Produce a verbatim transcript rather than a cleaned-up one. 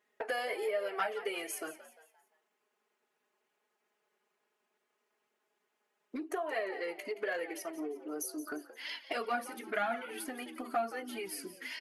e ela é mais densa. Então é, é equilibrada a questão do, do açúcar. Eu gosto de brownie justamente por causa disso.